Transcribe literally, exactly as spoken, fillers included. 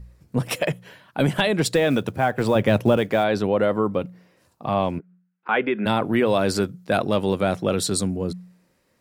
Like, I, I mean, I understand that the Packers like athletic guys or whatever, but um, I did not realize that that level of athleticism was